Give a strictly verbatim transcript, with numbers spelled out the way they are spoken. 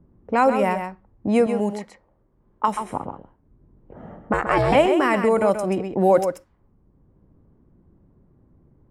Claudia, je, je moet afvallen. Maar alleen maar door dat woord